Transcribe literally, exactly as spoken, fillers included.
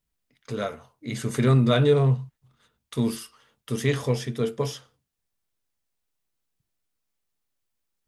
Claro. ¿Y sufrieron daño tus, tus hijos y tu esposa?